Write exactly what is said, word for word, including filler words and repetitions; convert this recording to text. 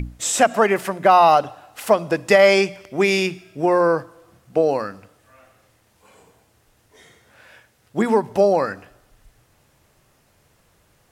separated from God from the day we were born. We were born